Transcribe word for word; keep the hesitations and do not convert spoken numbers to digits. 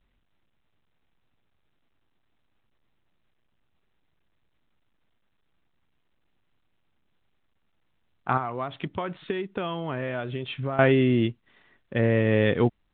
Ah, eu acho que pode ser então. É, a gente vai. é, eu